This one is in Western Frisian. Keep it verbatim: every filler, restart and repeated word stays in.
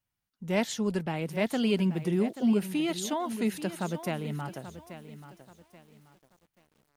Dêr soe der by it wetterliedingbedriuw ûngefear sân fyftich foar betelje moatte.